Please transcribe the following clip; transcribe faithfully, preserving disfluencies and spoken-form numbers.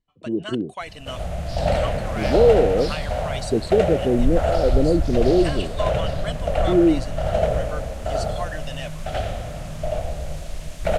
but not appeal. Quite enough to counteract the higher prices. Specifically, yeah, the nation of Israel. Cash flow on rental properties in the River is harder than ever.